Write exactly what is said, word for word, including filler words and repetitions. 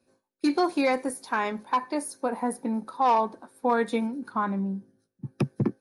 People here at this time practiced what has been called a foraging economy.